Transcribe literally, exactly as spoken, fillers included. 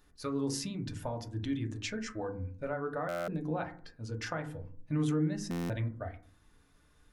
so little seemed to fall to the duty of the churchwarden that I regarded neglect as a trifle, and was remiss in setting it right.